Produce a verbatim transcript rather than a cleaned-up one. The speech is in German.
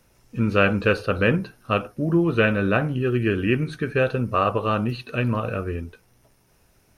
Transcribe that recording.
In seinem Testament hat Udo seine langjährige Lebensgefährtin Barbara nicht einmal erwähnt.